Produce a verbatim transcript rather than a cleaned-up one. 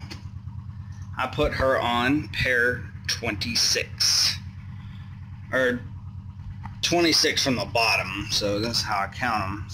I put her on pair twenty-six, or twenty-six from the bottom, so that's how I count them.